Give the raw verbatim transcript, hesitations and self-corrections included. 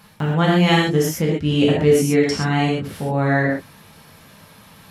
On one hand, this could be a busier time for